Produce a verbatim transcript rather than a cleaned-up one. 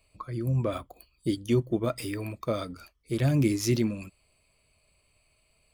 mu kayumba ako ejja okuba ey'omukaaga era ng'eziri mu